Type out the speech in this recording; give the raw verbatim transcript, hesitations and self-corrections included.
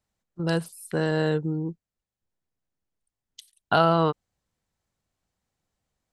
بس آم، اه